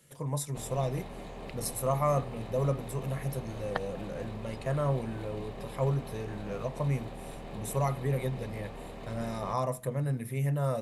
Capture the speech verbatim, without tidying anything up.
يدخل مصر بالسرعة دي. بس بصراحة الدولة بتزق ناحية ال- ال- الميكنة وال- والتحول الرقمي بسرعة كبيرة جدا يعني. أنا أعرف كمان إن في هنا